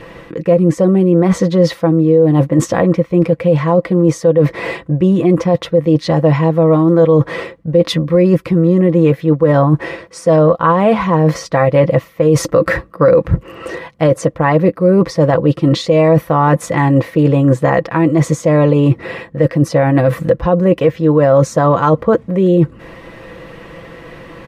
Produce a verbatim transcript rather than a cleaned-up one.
getting so many messages from you, and I've been starting to think, okay, how can we sort of be in touch with each other, have our own little bitch breathe community, if you will. So I have started a Facebook group. It's a private group so that we can share thoughts and feelings that aren't necessarily the concern of the public, if you will. So I'll put the